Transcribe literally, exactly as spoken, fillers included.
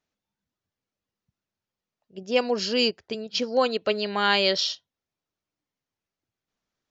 где мужик ты ничего не понимаешь